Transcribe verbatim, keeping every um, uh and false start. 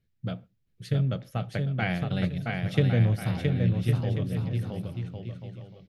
แบบเช่นแบบสัตว์แปลกๆอะไรอย่างเงี้ยเช่นไดโนเสาร์เช่นไดโนเสาร์ที่เขาแบบที่เขาแบบ